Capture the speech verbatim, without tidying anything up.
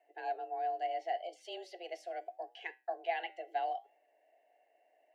uh, Memorial Day is that it seems to be this sort of orca- organic development